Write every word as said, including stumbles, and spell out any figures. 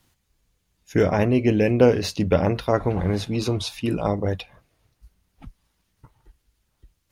Für einige Länder ist die Beantragung eines Visums viel Arbeit.